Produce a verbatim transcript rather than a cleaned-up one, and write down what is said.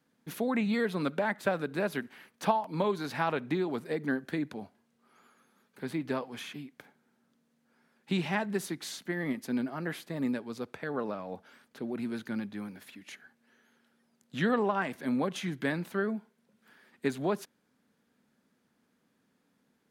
forty years on the backside of the desert taught Moses how to deal with ignorant people because he dealt with sheep. He had this experience and an understanding that was a parallel to what he was going to do in the future. Your life and what you've been through is what's